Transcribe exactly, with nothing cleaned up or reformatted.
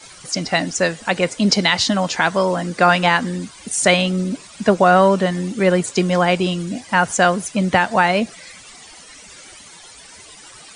in terms of, I guess, international travel and going out and seeing the world and really stimulating ourselves in that way.